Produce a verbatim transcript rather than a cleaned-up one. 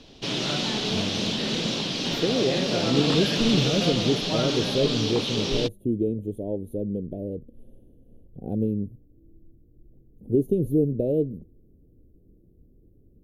So yeah, I mean, this team hasn't just all of a sudden, just in the past two games, just all of a sudden been bad. I mean, this team's been bad